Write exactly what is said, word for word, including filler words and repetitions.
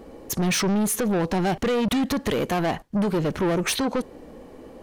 me shumicë të votave prej dy të tretave, duke vepruar kështu